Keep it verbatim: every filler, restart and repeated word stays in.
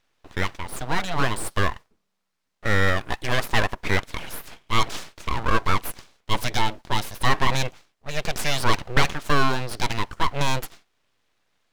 Okay, so where do you want to start? Uh, you want to start with the podcast. That's how that's, that's a good place to start. I mean, well, you could choose, like, microphones, getting equipment.